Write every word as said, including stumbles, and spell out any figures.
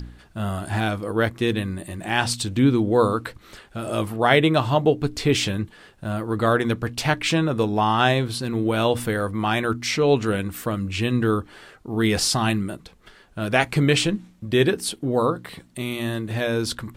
uh, have erected and, and asked to do the work uh, of writing a humble petition uh, regarding the protection of the lives and welfare of minor children from gender reassignment. Uh, that commission did its work and has com-